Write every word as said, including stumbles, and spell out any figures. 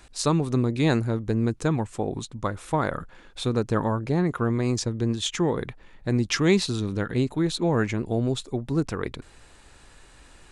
Some of them again have been metamorphosed by fire, so that their organic remains have been destroyed, and the traces of their aqueous origin almost obliterated.